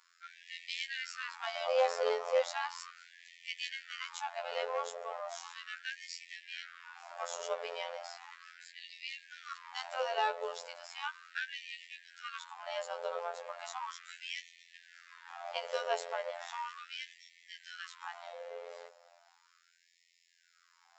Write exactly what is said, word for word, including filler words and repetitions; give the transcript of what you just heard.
También a esas mayorías silenciosas que tienen derecho a que velemos por sus libertades y también por sus opiniones. El gobierno, dentro de la Constitución, abre diálogo con todas las comunidades autónomas, porque somos gobierno en toda España, somos gobierno de toda España.